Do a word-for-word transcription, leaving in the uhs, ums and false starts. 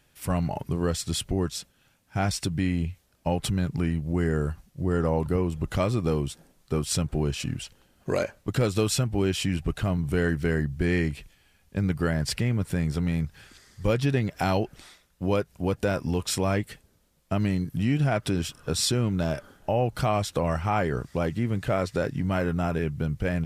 from the rest of the sports has to be ultimately where where it all goes because of those those simple issues. Right. Because those simple issues become very, very big in the grand scheme of things. I mean, budgeting out what what that looks like, I mean, you'd have to assume that all costs are higher, like even costs that you might have not have been paying